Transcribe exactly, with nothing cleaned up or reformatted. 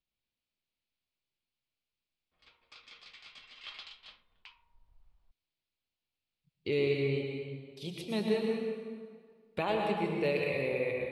Ee, Gitmedim. Berlin'de